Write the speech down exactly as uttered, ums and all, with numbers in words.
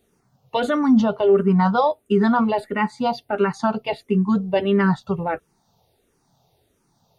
Posa'm un joc a l'ordinador i dona'm les gràcies per la sort que has tingut venint a estorbar-me.